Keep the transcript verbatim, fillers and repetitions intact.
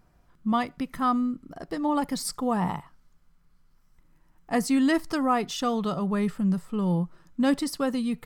might become a bit more like a square. As you lift the right shoulder away from the floor, notice whether you